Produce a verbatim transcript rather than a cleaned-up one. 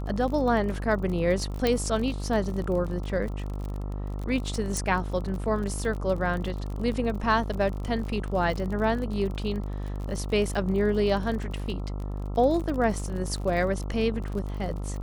A double line of carbineers, placed on each side of the door of the church, reached to the scaffold and formed a circle around it, leaving a path about ten feet wide, and around the guillotine a space of nearly a hundred feet. All the rest of the square was paved with heads.